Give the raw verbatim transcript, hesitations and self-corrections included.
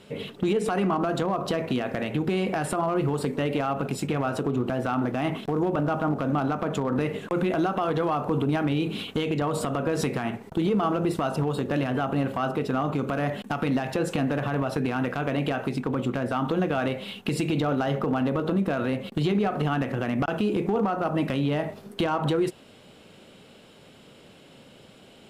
तो ये सारे मामला जो आप चेक किया करें, क्योंकि ऐसा मामला भी हो सकता है कि आप किसी के हवाले से कोई झूठा इल्जाम लगाएं और वो बंदा अपना मुकदमा अल्लाह पर छोड़ दे और फिर अल्लाह पाक जो आपको दुनिया में ही एक जाओ सबक सिखाएं। तो ये मामला भी इस बात से हो सकता है। लिहाजा अपने अल्फाज के चुनाव के ऊपर अपने लेक्चर्स के अंदर हर बात से ध्यान रखा करें कि आप किसी के ऊपर झूठा इल्जाम तो नहीं लगा रहे, किसी की जाओ लाइफ को वल्नरेबल तो नहीं कर रहे। तो ये भी आप ध्यान रखा करें। बाकी एक और बात आपने कही है कि आप जब